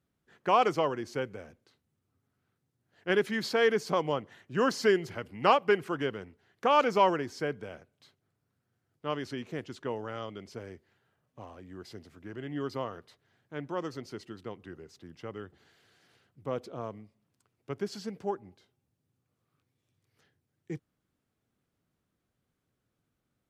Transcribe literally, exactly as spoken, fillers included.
God has already said that. And if you say to someone, your sins have not been forgiven, God has already said that. Now, obviously, you can't just go around and say, ah, oh, your sins are forgiven and yours aren't. And brothers and sisters, don't do this to each other. But, um, but this is important.